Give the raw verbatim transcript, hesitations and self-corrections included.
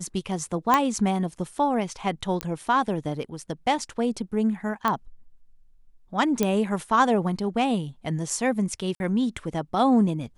because the wise man of the forest had told her father that it was the best way to bring her up. One day her father went away, and the servants gave her meat with a bone in it.